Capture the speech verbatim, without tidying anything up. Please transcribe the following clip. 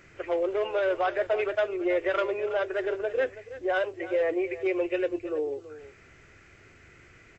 እንደውም በአጋጣሚ በጣም የገረመኝና አንድ ነገር ብነግርህ ያን የኒድኬ መንገድ ለብቻ ነው